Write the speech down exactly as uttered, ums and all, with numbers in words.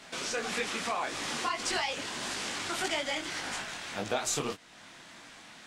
seven fifty-five. five two eight. Off I go then. And that sort of